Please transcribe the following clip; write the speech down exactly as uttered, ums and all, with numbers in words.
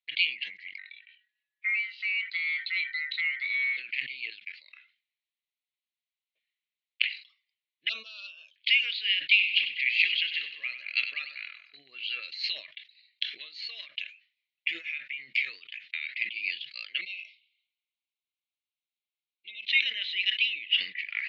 a dingy country. Oh, twenty years before. Number, 这个是定义程序，修饰这个 brother, a brother who was uh, thought, was thought to have been killed uh, twenty years ago. 那么，那么这个呢是一个定语从句啊，